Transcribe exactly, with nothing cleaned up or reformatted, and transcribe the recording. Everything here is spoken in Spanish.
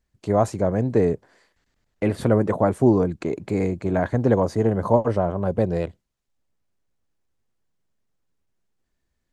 que básicamente él solamente juega al fútbol, que, que, que la gente le considere el mejor ya, ya no depende de él.